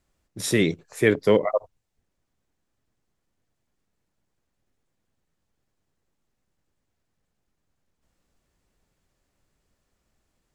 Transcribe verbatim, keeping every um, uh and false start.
Sí, cierto.